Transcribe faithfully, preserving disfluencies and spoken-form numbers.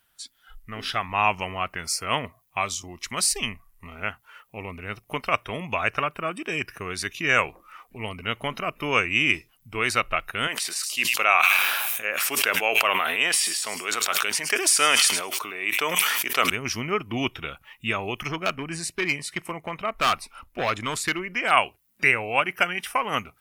não chamavam a atenção, as últimas sim, né? O Londrina contratou um baita lateral direito, que é o Ezequiel. O Londrina contratou aí dois atacantes que para é, futebol paranaense são dois atacantes interessantes, né? O Cleiton e também o Júnior Dutra. E há outros jogadores experientes que foram contratados. Pode não ser o ideal, teoricamente falando,